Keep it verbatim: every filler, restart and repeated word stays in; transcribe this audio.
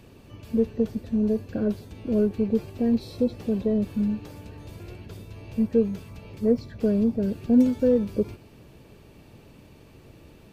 দেখতে পাচ্ছি আমাদের কাজ অলরেডি প্রায় শেষ পর্যায়ে। এখন একটু রেস্ট করিনি, কারণ অন্ধকারে